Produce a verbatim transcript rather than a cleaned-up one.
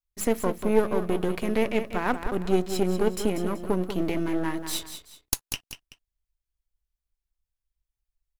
Sefopiyo obedo kende e pap odiechieng' gotieno kuom kinde malach.